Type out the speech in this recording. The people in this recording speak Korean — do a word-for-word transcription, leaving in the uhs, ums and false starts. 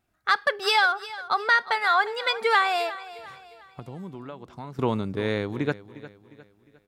아빠 미워. 엄마 아빠는 언니만 좋아해. 아, 너무 놀라고 당황스러웠는데 우리가 우리가 우리가